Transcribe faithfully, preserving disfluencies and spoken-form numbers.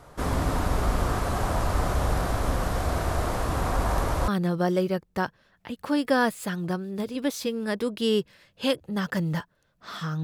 ꯃꯥꯟꯅꯕ ꯂꯩꯔꯛꯇ ꯑꯩꯈꯣꯏꯒ ꯆꯥꯡꯗꯝꯅꯔꯤꯕꯁꯤꯡ ꯑꯗꯨꯒꯤ ꯍꯦꯛ ꯅꯥꯀꯟꯗ ꯍꯥꯡꯕ